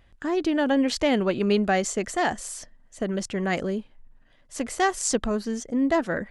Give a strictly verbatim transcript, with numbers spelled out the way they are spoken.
"I do not understand what you mean by success," said Mister Knightley. "Success supposes endeavor.